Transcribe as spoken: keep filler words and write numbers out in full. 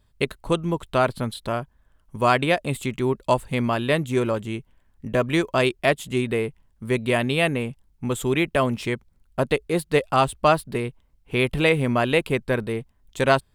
ਇੱਕ ਖੁਦਮੁਖਤਾਰ ਸੰਸਥਾ, Wadia institute of Himalayan ਜੀਓਲੌਜੀ W I H ਜੀ ਦੇ ਵਿਗਿਆਨੀਆਂ ਨੇ ਮਸੂਰੀ ਟਾਊਨਸ਼ਿਪ ਅਤੇ ਇਸ ਦੇ ਆਸ ਪਾਸ ਦੇ ਹੇਠਲੇ ਹਿਮਾਲਯ ਖੇਤਰ ਦੇ ਚੁਰਾਸੀ